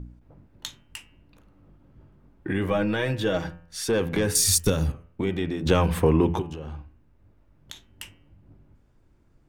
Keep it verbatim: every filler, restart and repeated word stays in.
River Niger sef get sister wey dey dey jam for Lokoja.